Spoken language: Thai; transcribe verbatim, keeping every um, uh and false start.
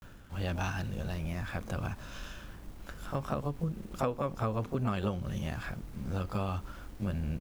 พยาบาลหรืออะไรเงี้ยครับแต่ว่าเขาเขาก็พูดเขาก็เขาก็พูดน้อยลงอะไรเงี้ยครับแล้วก็เหมือน